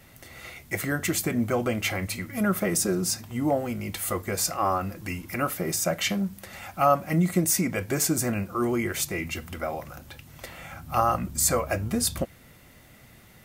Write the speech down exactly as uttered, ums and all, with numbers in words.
If you're interested in building QIIME two interfaces, you only need to focus on the interface section, um, and you can see that this is in an earlier stage of development. Um, so at this point,